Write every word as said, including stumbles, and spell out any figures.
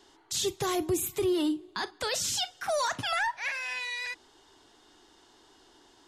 Читай быстрей, а то щекотно.